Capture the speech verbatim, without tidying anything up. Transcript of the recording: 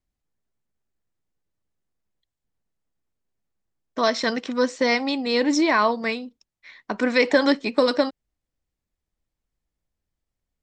Tô achando que você é mineiro de alma, hein? Aproveitando aqui, colocando